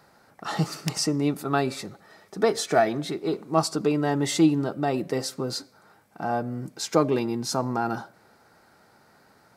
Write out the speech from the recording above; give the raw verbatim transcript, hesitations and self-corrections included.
It's missing the information. It's a bit strange. It, it must have been their machine that made this was um, struggling in some manner.